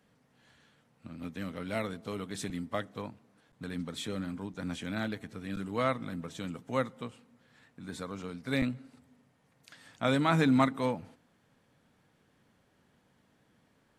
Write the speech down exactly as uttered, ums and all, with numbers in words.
No, no tengo que hablar de todo lo que es el impacto de la inversión en rutas nacionales que está teniendo lugar, la inversión en los puertos, el desarrollo del tren, además del marco